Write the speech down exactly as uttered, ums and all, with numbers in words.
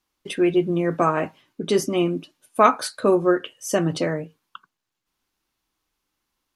Situated nearby, which is named Fox Covert Cemetery.